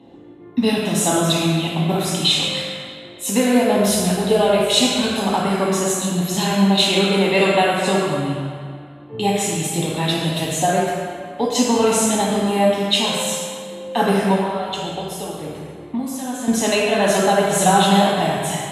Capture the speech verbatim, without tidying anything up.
Byl to samozřejmě obrovský šok. S Williamem jsme udělali vše pro to, abychom se s ním v zájmu naší rodiny vyrovnali v soukromí. Jak si jistě dokážete představit, potřebovali jsme na to nějaký čas. Abych mohla léčbu podstoupit, musela jsem se nejprve zotavit z vážné operace.